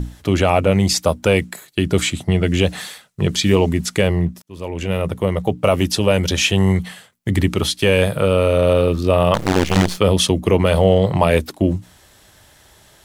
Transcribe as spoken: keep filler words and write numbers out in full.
to žádaný statek, chtějí to všichni, takže mně přijde logické mít to založené na takovém jako pravicovém řešení, kdy prostě e, za uložení svého soukromého majetku